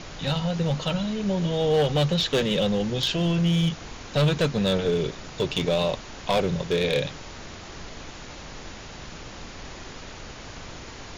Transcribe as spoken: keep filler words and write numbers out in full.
いやーでも辛いものを、まあ確かにあの無性に食べたくなる時があるので、